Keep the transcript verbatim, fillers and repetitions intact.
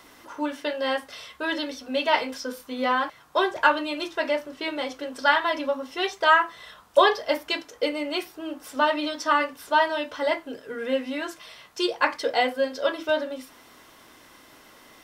cool findest. Würde mich mega interessieren. Und abonnieren nicht vergessen, vielmehr, ich bin dreimal die Woche für euch da. Und es gibt in den nächsten zwei Videotagen zwei neue Paletten-Reviews, die aktuell sind. Und ich würde mich